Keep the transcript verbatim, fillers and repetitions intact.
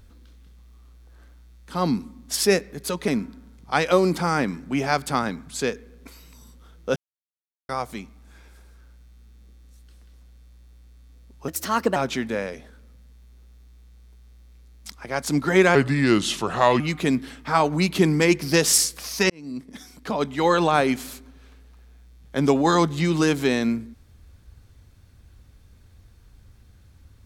Come, sit. It's okay. I own time. We have time. Sit. Let's have coffee. Let's talk about your day. I got some great ideas for how you can, how we can make this thing called your life and the world you live in